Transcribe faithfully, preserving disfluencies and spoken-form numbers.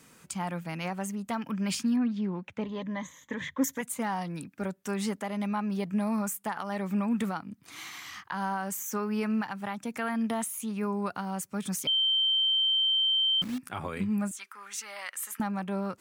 Čároven, já vás vítám u dnešního dílu, který je dnes trošku speciální, protože tady nemám jednoho hosta, ale rovnou dva. A jsou jim Vráťa Kalenda, C E O společnosti. Ahoj. Moc děkuju, že se s náma do